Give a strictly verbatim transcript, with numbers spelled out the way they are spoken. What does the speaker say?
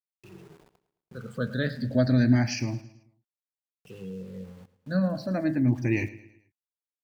Creo que fue tres y cuatro de mayo. Eh, no, solamente me gustaría ir.